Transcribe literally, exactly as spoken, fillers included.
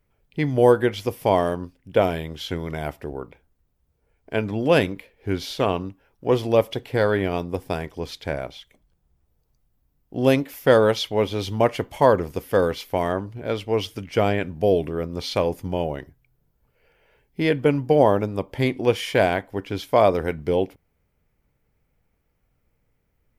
He mortgaged the farm, dying soon afterward. And Link, his son, was left to carry on the thankless task. Link Ferris was as much a part of the Ferris farm as was the giant boulder in the south mowing. He had been born in the paintless shack which his father had built